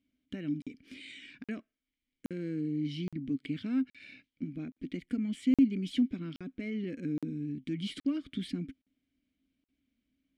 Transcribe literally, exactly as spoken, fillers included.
Talandier. Alors, euh, Gilles Boquera, on va peut-être commencer l'émission par un rappel euh, de l'histoire, tout simplement.